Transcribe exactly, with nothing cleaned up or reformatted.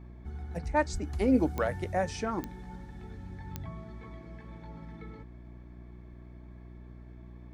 Attach the angle bracket as shown.